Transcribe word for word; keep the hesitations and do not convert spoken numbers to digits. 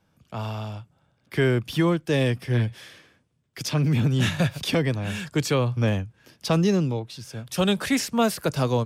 아, 그 비 올 때 그 네. 그 장면이 기억에 나요. 그렇죠. 네. 잔디는 뭐 혹시 있어요? 저는 크리스마스가 다가오면